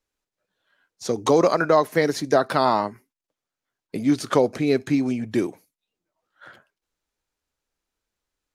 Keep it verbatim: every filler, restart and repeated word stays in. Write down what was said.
So go to underdog fantasy dot com and use the code P N P when you do.